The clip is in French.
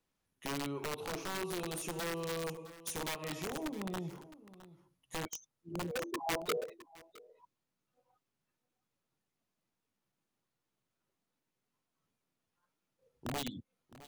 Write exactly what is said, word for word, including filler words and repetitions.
Que autre chose sur, euh, sur la région ou que tu peux me recommander? Oui,